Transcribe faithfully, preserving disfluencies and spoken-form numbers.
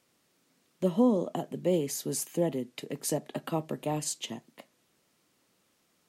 The hole at the base was threaded to accept a copper gas check.